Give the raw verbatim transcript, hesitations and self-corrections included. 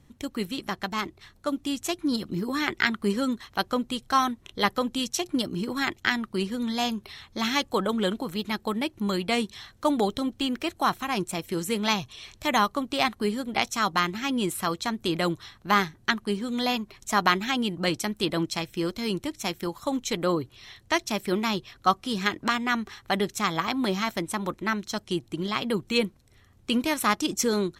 Thưa quý vị và các bạn, công ty trách nhiệm hữu hạn An Quý Hưng và công ty con là công ty trách nhiệm hữu hạn An Quý Hưng Land là hai cổ đông lớn của Vinaconex mới đây công bố thông tin kết quả phát hành trái phiếu riêng lẻ. Theo đó, công ty An Quý Hưng đã chào bán hai nghìn sáu trăm tỷ đồng và An Quý Hưng Land chào bán hai nghìn bảy trăm tỷ đồng trái phiếu theo hình thức trái phiếu không chuyển đổi. Các trái phiếu này có kỳ hạn ba năm và được trả lãi mười hai phần trăm một năm cho kỳ tính lãi đầu tiên. Tính theo giá thị trường,